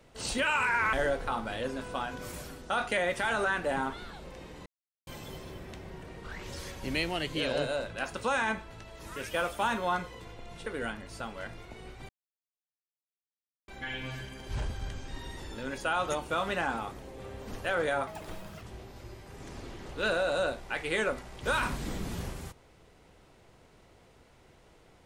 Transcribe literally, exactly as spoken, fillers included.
Shot! Aerial combat, isn't it fun? Okay, try to land down. You may want to heal. Uh, that's the plan. Just gotta find one. Should be around here somewhere. Lunar style, don't fail me now. There we go. Uh, I can hear them. Ah!